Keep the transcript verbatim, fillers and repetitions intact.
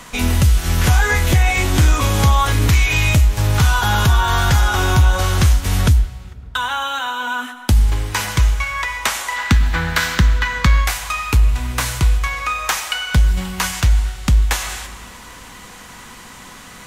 Hurricane blew on me. Ah, ah.